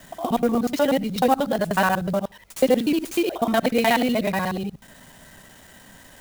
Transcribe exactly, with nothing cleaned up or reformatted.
o produzione di gioco d'azzardo, servizi o materiali legali.